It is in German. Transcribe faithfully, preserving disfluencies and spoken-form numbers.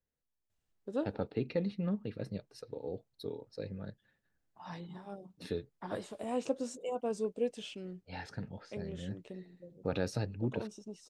Bitte? Peppa Pig kenne ich noch. Ich weiß nicht, ob das aber auch so, sag ich mal, Ah ja. für, Aber ich, ja, ich glaube, das ist eher bei so britischen, ja, es kann auch sein, ne? englischen Kindern. Aber da ist halt ein Aber bei guter, uns ist nicht